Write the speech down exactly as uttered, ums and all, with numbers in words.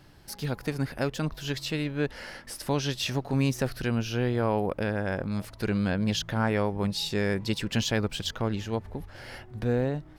Wszystkich aktywnych Ełczan, którzy chcieliby stworzyć wokół miejsca, w którym żyją, w którym mieszkają, bądź dzieci uczęszczają do przedszkoli, żłobków, by